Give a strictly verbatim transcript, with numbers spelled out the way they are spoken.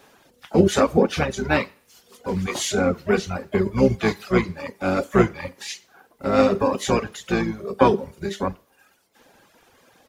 Also, I've got to change the neck on this uh, resonator build. Normally do three neck, uh, through necks, uh, but I decided to do a bolt on for this one.